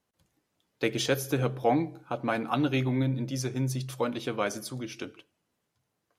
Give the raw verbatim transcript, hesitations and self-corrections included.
Der geschätzte Herr Pronk hat meinen Anregungen in dieser Hinsicht freundlicherweise zugestimmt.